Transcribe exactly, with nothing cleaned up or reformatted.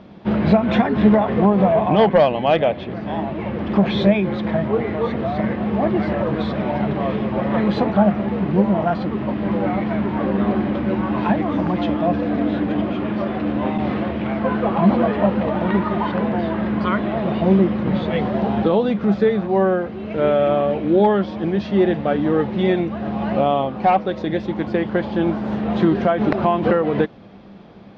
Because I'm trying to figure out where the... Uh, no problem, I got you. Crusades kind of... What is that crusade? It was some kind of movement. That's a, I don't know much about that. I don't know much about the Holy Crusades. Sorry? The Holy Crusades. The Holy Crusades were uh, wars initiated by European uh, Catholics, I guess you could say Christians, to try to conquer what they